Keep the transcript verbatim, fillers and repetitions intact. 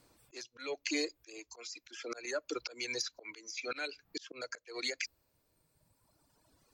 es bloque de constitucionalidad, pero también es convencional. Es una categoría que